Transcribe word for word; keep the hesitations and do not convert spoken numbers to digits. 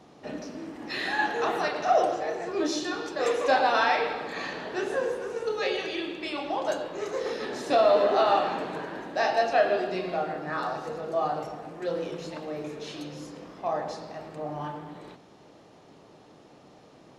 I was like, oh, that's a Michelle Dye. This is this is the way you, you be a woman. So um, that, that's what I really dig about her now. Like, there's a lot of really interesting ways that she's heart and brawn